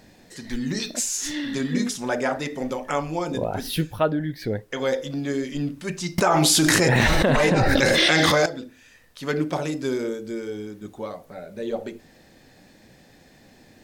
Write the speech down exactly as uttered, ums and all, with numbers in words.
de luxe, de luxe, vont la garder pendant un mois. Wow, petit... Supra de luxe, ouais. Ouais, une, une petite arme secrète incroyable, incroyable, qui va nous parler de, de, de quoi enfin, d'ailleurs,